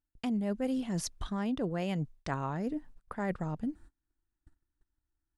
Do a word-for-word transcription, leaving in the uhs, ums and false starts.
"And nobody has pined away and died?" cried Robin.